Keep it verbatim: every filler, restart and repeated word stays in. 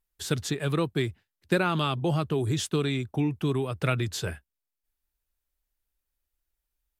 v srdci Evropy, která má bohatou historii, kulturu a tradice.